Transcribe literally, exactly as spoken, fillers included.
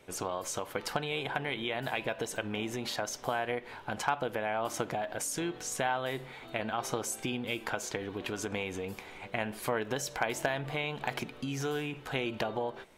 as well. So for twenty-eight hundred yen, I got this amazing chef's platter. On top of it, I also got a soup, salad, and also steamed egg custard, which was amazing. And for this price that I'm paying, I could easily pay double